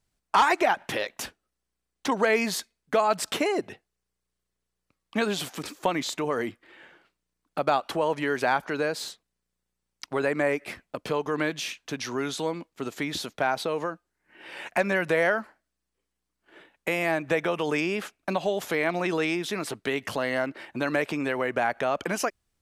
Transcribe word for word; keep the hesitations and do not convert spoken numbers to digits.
I got picked to raise God's kid. You know, there's a f- funny story about twelve years after this where they make a pilgrimage to Jerusalem for the Feast of Passover. And they're there, and they go to leave, and the whole family leaves. You know, it's a big clan, and they're making their way back up. And it's like